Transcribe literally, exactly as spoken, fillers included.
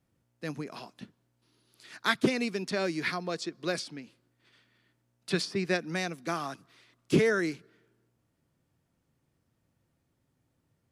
than we ought. I can't even tell you how much it blessed me to see that man of God carry